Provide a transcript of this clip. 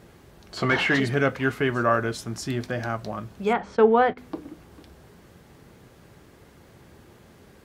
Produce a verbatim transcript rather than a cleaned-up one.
So make sure you hit up your favorite artist and see if they have one. Yes. Yeah, so what